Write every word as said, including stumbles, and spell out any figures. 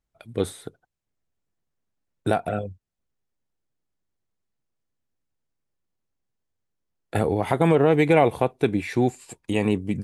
بص. لا، هو حكم الراية بيجري على الخط، بيشوف يعني بي-